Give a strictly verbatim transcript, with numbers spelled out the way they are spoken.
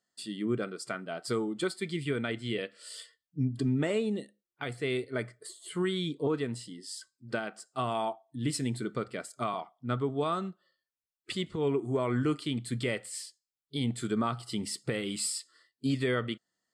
you would understand that. So just to give you an idea, the main, I say, like three audiences that are listening to the podcast are, number one, people who are looking to get into the marketing space, either because